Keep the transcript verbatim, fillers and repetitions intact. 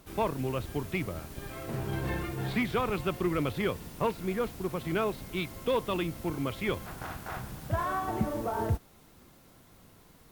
Fórmula esportiva. sis hores de programació, els millors professionals i tota la informació.